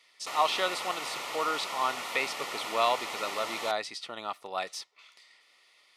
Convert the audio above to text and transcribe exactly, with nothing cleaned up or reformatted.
I'll share this one to the supporters on Facebook as well because I love you guys. He's turning off the lights.